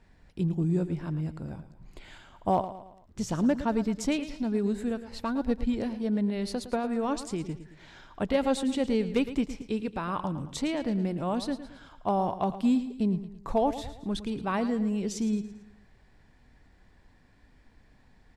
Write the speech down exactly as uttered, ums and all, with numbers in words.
en ryger, vi har med at gøre. Og det samme med graviditet, når vi udfylder svangerpapirer, jamen så spørger vi jo også til det. Og derfor synes jeg, det er vigtigt ikke bare at notere det, men også at, at give en kort måske vejledning i at sige,